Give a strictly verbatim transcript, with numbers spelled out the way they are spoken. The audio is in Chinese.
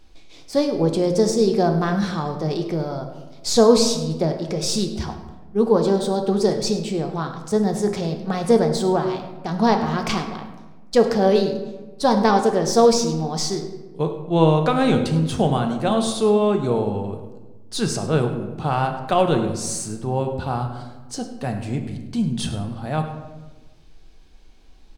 所以我觉得这是一个蛮好的一个收息的一个系统。如果就是说读者有兴趣的话，真的是可以买这本书来，赶快把它看完，就可以赚到这个收息模式。我我刚刚有听错吗？你刚刚说有至少都有 百分之五， 高的有十多%，这感觉比定存还要